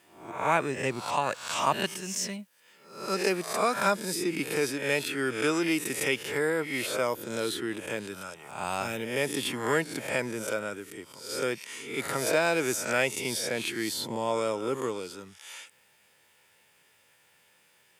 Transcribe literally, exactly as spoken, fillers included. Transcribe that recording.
Why would they would call it competency? Well, they would call it competency because it meant your ability to take care of yourself and those who were dependent on you. Uh, and it meant that you weren't dependent on other people. So it, it comes out of its nineteenth century small L liberalism.